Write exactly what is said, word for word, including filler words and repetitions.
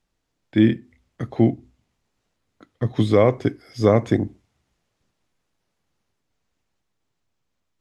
D. Akku, Akkusate, Sating.